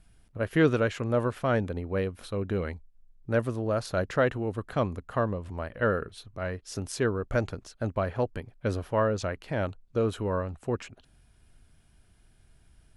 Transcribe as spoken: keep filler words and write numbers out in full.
I fear that I shall never find any way of so doing. Nevertheless, I try to overcome the karma of my errors by sincere repentance and by helping, as far as I can, those who are unfortunate.